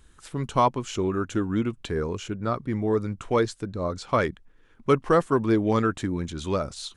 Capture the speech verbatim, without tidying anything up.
from top of shoulder to root of tail should not be more than twice the dog's height, but preferably one or two inches less.